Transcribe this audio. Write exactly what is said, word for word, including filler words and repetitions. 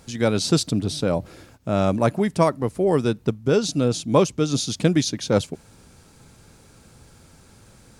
You got a system to sell. Um, like we've talked before, that the business, most businesses can be successful.